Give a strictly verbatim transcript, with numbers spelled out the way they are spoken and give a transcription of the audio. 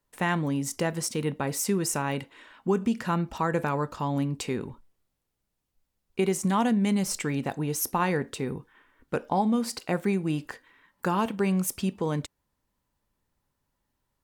families devastated by suicide would become part of our calling too. It is not a ministry that we aspired to, but almost every week, God brings people into